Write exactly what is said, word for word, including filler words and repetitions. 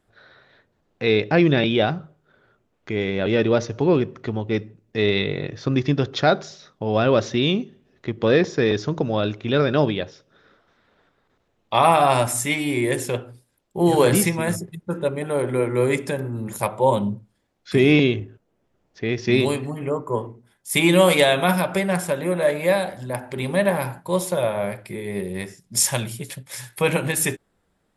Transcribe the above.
Eh, hay una I A que había averiguado hace poco que como que eh, son distintos chats o algo así que podés, eh, son como alquiler de novias. Ah, sí, eso. Es Uh, encima buenísimo. eso, esto también lo, lo, lo he visto en Japón. Que Sí, sí, muy, sí. muy loco. Sí, no, y además apenas salió la I A, las primeras cosas que salieron fueron ese.